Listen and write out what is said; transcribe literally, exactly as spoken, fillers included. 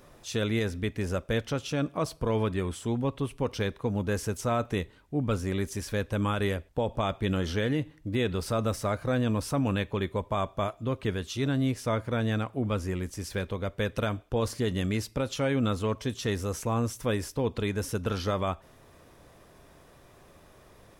će lijes biti zapečaćen, a sprovod je u subotu s početkom u deset sati u Bazilici Svete Marije, po papinoj želji, gdje je do sada sahranjeno samo nekoliko papa, dok je većina njih sahranjena u Bazilici Svetoga Petra. Posljednjem ispraćaju nazočit će izaslanstva iz sto trideset država.